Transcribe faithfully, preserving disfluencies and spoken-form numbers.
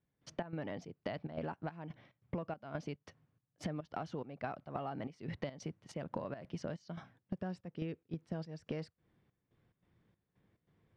tämmöinen sitten, että meillä vähän blokataan sitten semmoista asua, mikä tavallaan menisi yhteen sitten siellä K V-kisoissa. No tästäkin itse asiassa kes-